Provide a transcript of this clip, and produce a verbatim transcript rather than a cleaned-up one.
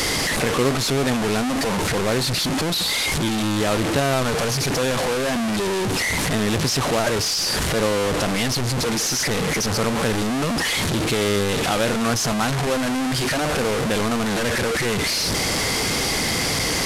Recuerdo que estuve deambulando por, por varios equipos y ahorita me parece que todavía juega en el, en el F C Juárez, pero también son futbolistas que, que se fueron perdiendo y que, a ver, no está mal jugar en la Liga Mexicana, pero de alguna manera creo que